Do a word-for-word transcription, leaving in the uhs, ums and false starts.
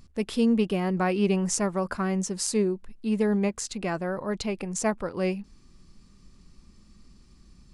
The king began by eating several kinds of soup, either mixed together or taken separately.